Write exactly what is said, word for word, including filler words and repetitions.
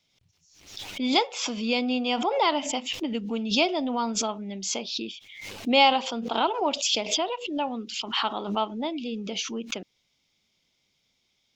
Llant tedyanin-iḍen ara tafem deg ungal n wanẓaden n Msakit, mi ara tent-teɣrem ur ttkales ara fell-awen ad feḍḥeɣ lbaḍna n Linda Cwiṭem.